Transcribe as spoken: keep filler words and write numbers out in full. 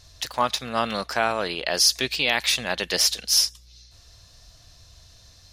to quantum non-locality as spooky action at a distance.